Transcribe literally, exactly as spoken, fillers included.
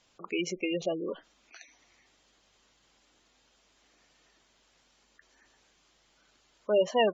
porque dice que Dios la ayuda. Puede ser,